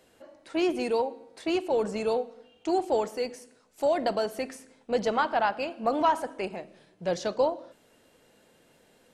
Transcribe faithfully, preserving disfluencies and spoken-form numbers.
Three zero three four zero to four six four double six में जमा करा के मंगवा सकते हैं। दर्शकों,